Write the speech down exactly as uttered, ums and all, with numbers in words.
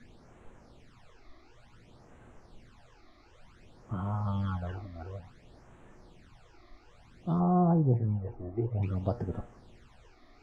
あー、なるほど、なるほど。あー、いいですね、いいですね。ぜひ頑張ってください。